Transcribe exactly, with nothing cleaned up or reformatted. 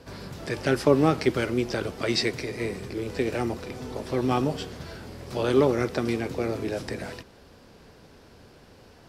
de tal forma que permita a los países que eh, lo integramos, que lo conformamos, poder lograr también acuerdos bilaterales.